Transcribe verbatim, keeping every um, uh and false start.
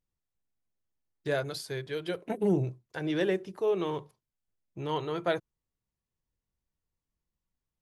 Ya, no sé, yo, yo a nivel ético no, no, no me parece.